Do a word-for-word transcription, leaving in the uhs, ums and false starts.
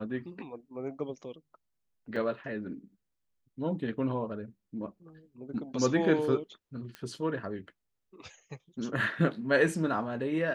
اديك. مضيق جبل طارق. جبل حازم. ممكن يكون هو غالبا م- مضيق مضيق الف... البسفور. الفسفور يا حبيبي. ما اسم العملية